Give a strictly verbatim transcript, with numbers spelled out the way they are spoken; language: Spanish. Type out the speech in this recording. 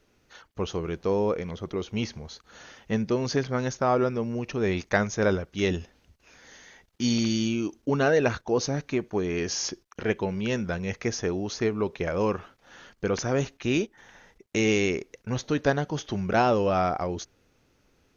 por sobre todo en nosotros mismos. Entonces me han estado hablando mucho del cáncer a la piel. Y una de las cosas que pues recomiendan es que se use bloqueador. Pero ¿sabes qué? Eh, no estoy tan acostumbrado a, a usar